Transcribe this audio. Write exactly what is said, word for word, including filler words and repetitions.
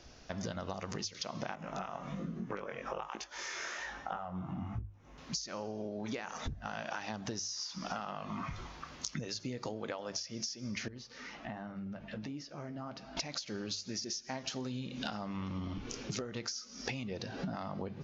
I've done a lot of research on that, um, really a lot. Um, so yeah, I, I have this um, this vehicle with all its heat signatures, and these are not textures. This is actually um, Vertex painted uh, with